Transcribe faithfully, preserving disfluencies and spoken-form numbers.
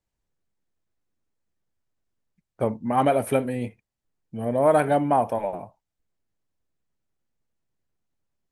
طب ما عمل افلام ايه؟ ما انا ورا جمع طبعا.